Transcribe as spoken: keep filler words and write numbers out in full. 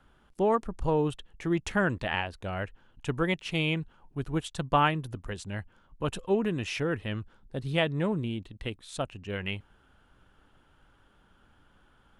Thor proposed to return to Asgard to bring a chain with which to bind the prisoner, but Odin assured him that he had no need to take such a journey.